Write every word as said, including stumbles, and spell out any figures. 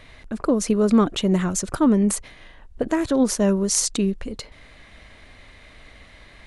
Of course, he was much in the House of Commons, but that also was stupid.